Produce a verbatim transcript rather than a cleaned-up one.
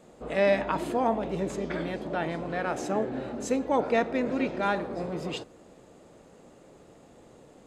é, a forma de recebimento da remuneração sem qualquer penduricalho, como existe.